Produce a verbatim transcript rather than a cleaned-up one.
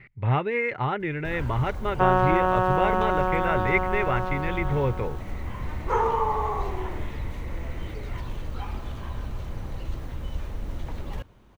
ભાવે આ નિર્ણય મહાત્મા ગાંધીએ અખબારમાં લખેલા લેખને વાંચીને લીધો હતો.